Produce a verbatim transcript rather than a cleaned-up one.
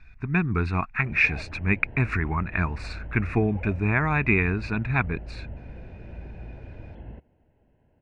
The members are anxious to make everyone else conform to their ideas and habits.